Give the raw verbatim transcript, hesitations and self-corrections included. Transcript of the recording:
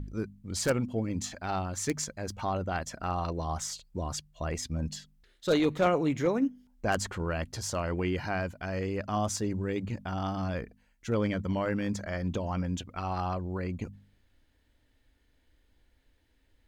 the seven point six as part of that uh, last last placement. So you're currently drilling? That's correct. So we have a R C rig uh, drilling at the moment and diamond uh, rig.